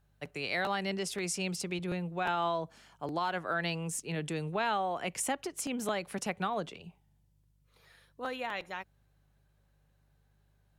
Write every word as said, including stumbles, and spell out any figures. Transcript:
Like the airline industry seems to be doing well, a lot of earnings, you know, doing well, except it seems like for technology. Well, yeah, exactly.